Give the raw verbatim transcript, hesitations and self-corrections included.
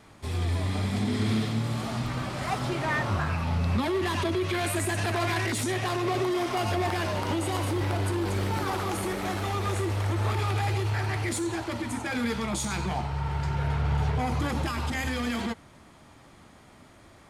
Naila Tobike sessanta volanti, Sveta Romanulo, Botte Logan, Usafu Pacic, Tomosi, Tomosi, Ukonyo megint ennek és úgy látom picit előrébb van a sárga. A totál kerülanyagok.